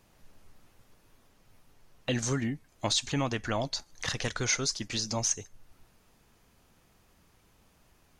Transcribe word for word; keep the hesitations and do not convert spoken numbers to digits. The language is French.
Elle voulut, en supplément des plantes, créer quelque chose qui puisse danser.